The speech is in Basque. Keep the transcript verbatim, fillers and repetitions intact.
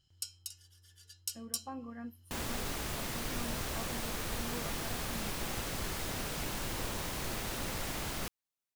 Europan gorantz zenbait aurrezki bakarra zen.